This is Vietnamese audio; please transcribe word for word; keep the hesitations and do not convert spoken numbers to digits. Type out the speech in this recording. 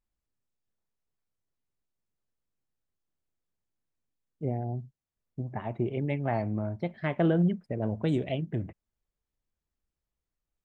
Dạ, hiện tại thì em đang làm ờ, chắc hai cái lớn nhất sẽ là một cái dự án từ